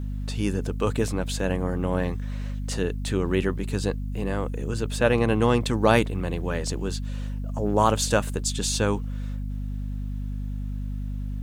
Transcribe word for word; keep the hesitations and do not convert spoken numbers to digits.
to you that the book isn't upsetting or annoying to, to a reader, because it, you know, it was upsetting and annoying to write in many ways. It was a lot of stuff that's just so